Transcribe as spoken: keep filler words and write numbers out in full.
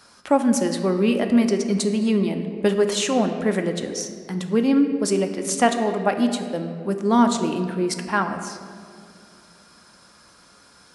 Provinces were readmitted into the Union, but with shorn privileges, and William was elected stadtholder by each of them with largely increased powers.